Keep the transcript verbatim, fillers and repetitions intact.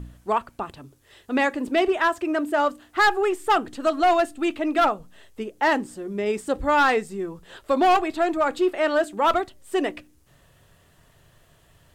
Rock bottom. Americans may be asking themselves, have we sunk to the lowest we can go? The answer may surprise you. For more, we turn to our chief analyst, Robert Sinek.